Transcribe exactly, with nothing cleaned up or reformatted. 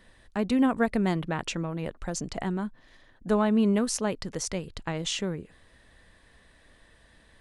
I do not recommend matrimony at present to Emma, though I mean no slight to the state, I assure you.